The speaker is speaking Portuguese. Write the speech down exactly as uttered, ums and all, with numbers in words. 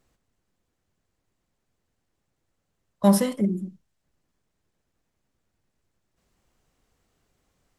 Com certeza.